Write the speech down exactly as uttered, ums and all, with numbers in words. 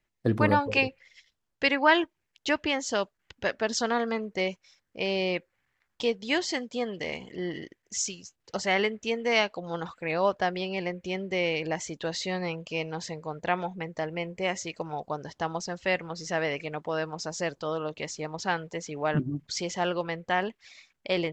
el Bueno, purgatorio. aunque, pero igual yo pienso pe- personalmente eh, que Dios entiende, l- si, o sea, Él entiende a cómo nos creó, también Él entiende la situación en que nos encontramos mentalmente, así como cuando estamos enfermos y sabe de que no podemos hacer todo lo que hacíamos antes, igual Ujú. si es algo mental, Él